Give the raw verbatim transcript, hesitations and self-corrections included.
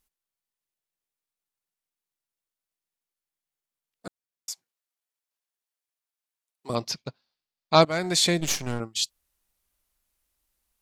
Mantıklı. Abi ben de şey düşünüyorum işte.